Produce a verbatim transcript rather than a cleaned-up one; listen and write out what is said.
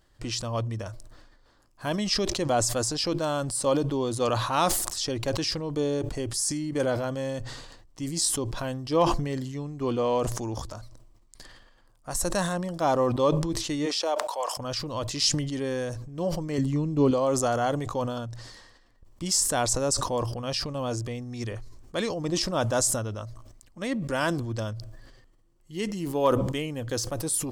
پیشنهاد میدن. همین شد که وسوسه شدن. سال دو هزار و هفت شرکتشون رو به پپسی به رقم دویست و پنجاه میلیون دلار فروختن. وسط همین قرارداد بود که یه شب کارخونهشون آتیش میگیره، نه میلیون دلار ضرر میکنن، بیست درصد از کارخونهشون هم از بین میره. ولی امیدشون رو از دست ندادن. اونا یه برند بودن. یه دیوار بین قسمت